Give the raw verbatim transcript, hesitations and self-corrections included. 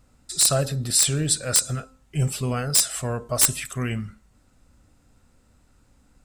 cited this series as an influence for Pacific Rim.